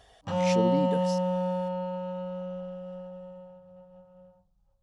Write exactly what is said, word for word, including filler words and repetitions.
shall lead us.